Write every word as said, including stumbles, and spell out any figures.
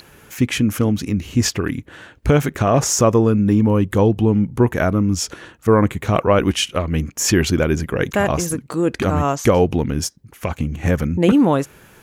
fiction films in history. Perfect cast: Sutherland, Nimoy, Goldblum, Brooke Adams, Veronica Cartwright, which, I mean, seriously, that is a great that cast. That is a good I cast. Mean, Goldblum is fucking heaven. Nimoy's